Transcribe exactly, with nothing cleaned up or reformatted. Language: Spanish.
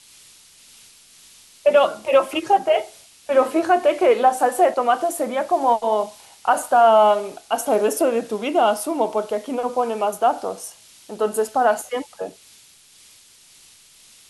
Pero, pero fíjate, pero fíjate que la salsa de tomate sería como hasta, hasta el resto de tu vida, asumo, porque aquí no pone más datos. Entonces, para siempre.